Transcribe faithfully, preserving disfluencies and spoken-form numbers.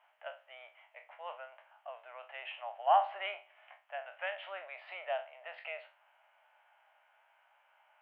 That's the equivalent of the rotational velocity. Then eventually we see that in this case